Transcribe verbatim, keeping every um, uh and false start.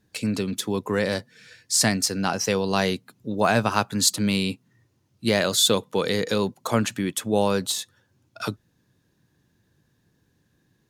kingdom to a greater sense, and that they were like, whatever happens to me, yeah, it'll suck, but it, it'll contribute towards a